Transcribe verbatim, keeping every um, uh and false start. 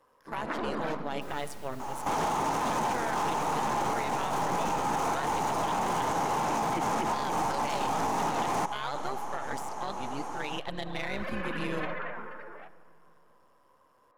crotchety old white guys form this kind of structure. I don't have to worry about for me. um, okay, I'll go first. I'll give you three, and then Miriam can give you